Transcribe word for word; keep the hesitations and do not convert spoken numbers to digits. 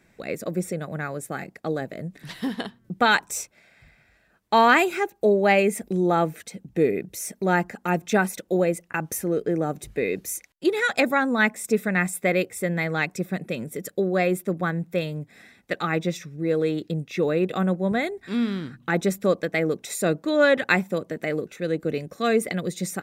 ways. Obviously not when I was like eleven. But I have always loved boobs. Like I've just always absolutely loved boobs. You know how everyone likes different aesthetics and they like different things? It's always the one thing that I just really enjoyed on a woman. Mm. I just thought that they looked so good. I thought that they looked really good in clothes, and it was just